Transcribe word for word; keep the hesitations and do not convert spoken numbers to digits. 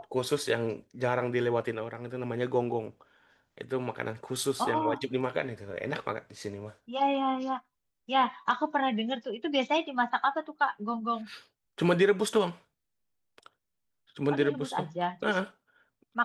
khusus yang jarang dilewatin orang itu namanya gonggong. Itu makanan khusus yang Oh, wajib dimakan itu. Enak banget di sini mah. ya, ya, ya. Ya, aku pernah denger tuh. Itu biasanya dimasak apa tuh, Kak? Gonggong. Cuma direbus doang. Cuma Oh, direbus direbus doang. aja. Terus Nah,